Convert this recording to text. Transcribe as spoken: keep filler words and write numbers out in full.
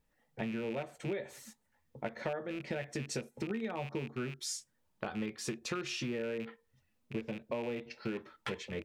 And you're left with a carbon connected to three alkyl groups. That makes it tertiary, with an O H group, which makes